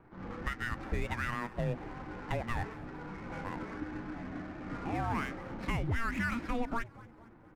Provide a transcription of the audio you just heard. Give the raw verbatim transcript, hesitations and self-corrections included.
Over there. Alright, so we are here to celebrate